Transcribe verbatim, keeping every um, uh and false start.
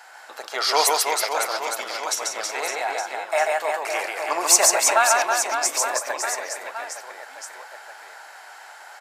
Ну, такие жесткие, которые мы видели в последнее время, это грех. Но мы все понимаем, что это история.